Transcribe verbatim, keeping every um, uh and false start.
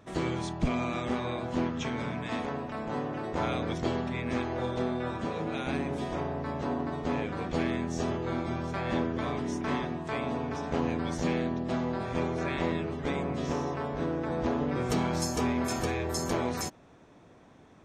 First part of the journey, I was looking at all the life. There were plants and birds and rocks and things. There were sand, hills and rings. The first thing that was